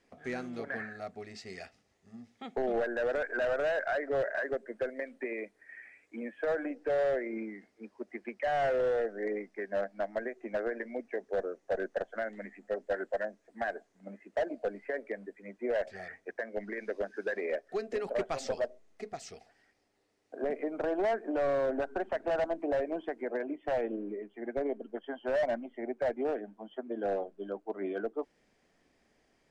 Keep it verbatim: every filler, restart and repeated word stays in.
Peando con la policía. Uh, la verdad, la verdad algo, algo totalmente insólito y injustificado, de que nos, nos molesta y nos duele mucho por, por el personal municipal, por el personal municipal y policial que en definitiva claro. están cumpliendo con su tarea. Cuéntenos qué pasó. ¿Qué pasó? En realidad lo, lo expresa claramente la denuncia que realiza el, el secretario de Protección Ciudadana, mi secretario, en función de lo, de lo ocurrido. Lo que